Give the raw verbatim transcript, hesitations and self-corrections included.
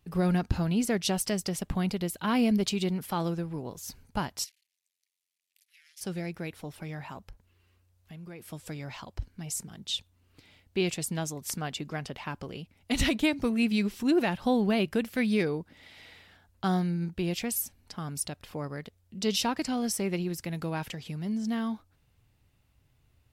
Grown-up ponies are just as disappointed as I am that you didn't follow the rules, but we're so very grateful for your help. I'm grateful for your help, my Smudge. Beatrice nuzzled Smudge, who grunted happily. And I can't believe you flew that whole way. Good for you. Um, Beatrice, Tom stepped forward. Did Shakatala say that he was going to go after humans now?